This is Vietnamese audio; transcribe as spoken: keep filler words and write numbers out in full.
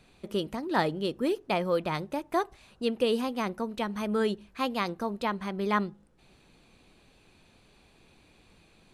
thực hiện thắng lợi nghị quyết Đại hội Đảng các cấp nhiệm kỳ hai nghìn không trăm hai mươi đến hai nghìn không trăm hai mươi lăm.